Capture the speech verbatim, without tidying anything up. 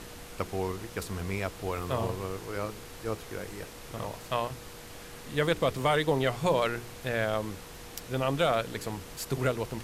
på vilka som är med på den. Ja. Och, och jag, jag tycker det är jättebra. Ja. Ja. Jag vet bara att varje gång jag hör eh, den andra liksom, stora låten